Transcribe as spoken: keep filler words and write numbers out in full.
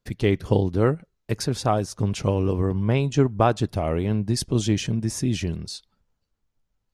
certificate holder exercise control over major budgetary and disposition decisions.